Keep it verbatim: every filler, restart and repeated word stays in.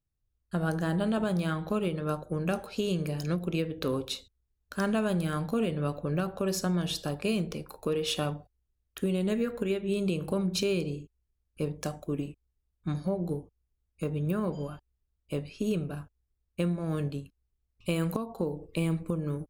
Abaganda n'abanyankore nibakunda kuhinga n'okurya ebitookye kandi abanyankore nibakunda kukoresa amajuta g'ente kukora eshabu. Twine n'ebyokurya bindi nk'omuceeri, ebitakuri, muhogo, ebinyoobwa, ebihimba, emondi, enkoko, empunu,